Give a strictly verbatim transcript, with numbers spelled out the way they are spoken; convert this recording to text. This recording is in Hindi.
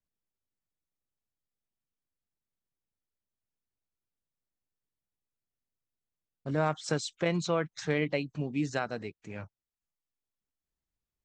मतलब आप सस्पेंस और थ्रिल टाइप मूवीज ज्यादा देखती हैं?